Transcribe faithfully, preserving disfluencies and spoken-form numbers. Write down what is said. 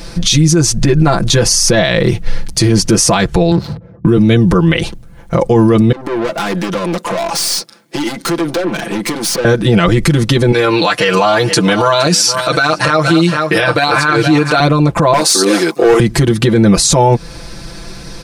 Jesus did not just say to his disciples, remember me, or remember what I did on the cross. He, he could have done that. He could have said, you know, he could have given them like a line to memorize about how he, yeah, about how he had died on the cross. Really good. Or he could have given them a song.